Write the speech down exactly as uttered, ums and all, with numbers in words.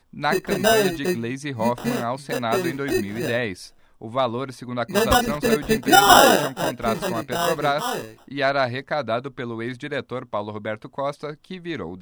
na campanha de Gleisi Hoffmann ao Senado em dois mil e dez. O valor, segundo a acusação, saiu de empresas que tinham contratos com a Petrobras e era arrecadado pelo ex-diretor Paulo Roberto Costa, que virou